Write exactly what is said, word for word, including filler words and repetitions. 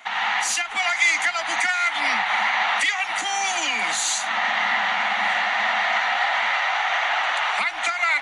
Siapa lagi kalau bukan Dion Kools. Hantaran